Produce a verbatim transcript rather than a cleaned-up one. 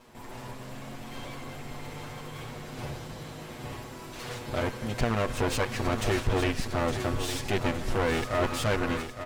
Uh, you're coming up to a section where two police cars come skidding through. Uh, so many